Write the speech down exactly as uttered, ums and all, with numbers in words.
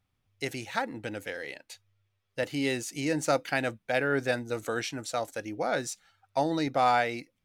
if he hadn't been a variant. That he is, he ends up kind of better than the version of self that he was, only by